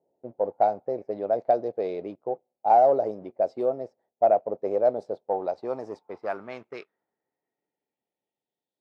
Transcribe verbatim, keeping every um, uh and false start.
Importante, el señor alcalde Federico ha dado las indicaciones para proteger a nuestras poblaciones, especialmente